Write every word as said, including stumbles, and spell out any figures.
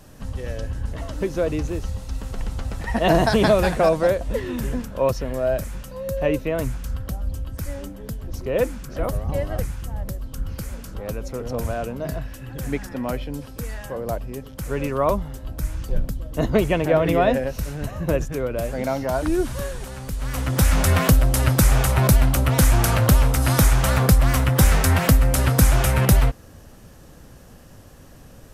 Yeah. Whose idea is this? You're the culprit. Awesome work. How are you feeling? Scared. Scared? Yourself? Scared but excited. Yeah, that's what it's all about, isn't it? Mixed emotions. Yeah. That's what we like to hear. Ready to roll? Yeah. Are you going to go anyway? Yeah. Let's do it, eh? Bring it on, guys.